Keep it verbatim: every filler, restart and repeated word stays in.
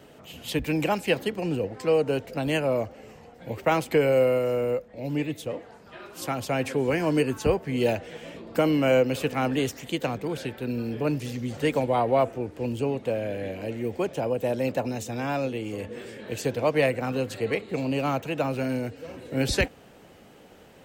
C'est une grande fierté pour nous autres. Là. De toute manière, euh, je pense qu'on euh, mérite ça. Sans, sans être chauvin, on mérite ça. Puis, euh, comme euh, M. Tremblay a expliqué tantôt, c'est une bonne visibilité qu'on va avoir pour, pour nous autres euh, à l'Ioukout. Ça va être à l'international, et, et cetera, puis à la grandeur du Québec. Puis on est rentré dans un, un secteur